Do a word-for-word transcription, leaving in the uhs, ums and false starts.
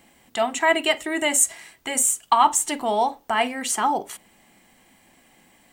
Don't try to get through this, this obstacle by yourself.